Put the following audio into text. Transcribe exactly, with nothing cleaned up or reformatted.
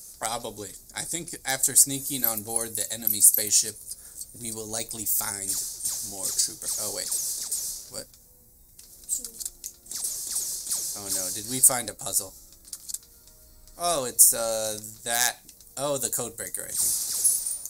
Probably. I think after sneaking on board the enemy spaceship, we will likely find more trooper. Oh, wait. What? Oh, no. Did we find a puzzle? Oh, it's, uh, that. Oh, the code breaker, I think.